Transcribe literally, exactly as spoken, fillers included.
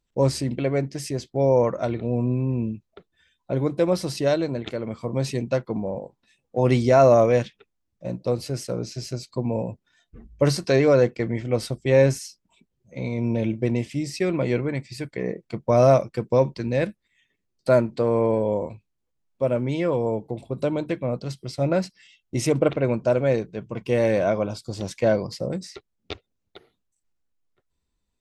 o simplemente si es por algún, algún tema social en el que a lo mejor me sienta como orillado a ver. Entonces, a veces es como, por eso te digo de que mi filosofía es en el beneficio, el mayor beneficio que, que pueda, que pueda obtener, tanto para mí o conjuntamente con otras personas, y siempre preguntarme de, de por qué hago las cosas que hago, ¿sabes?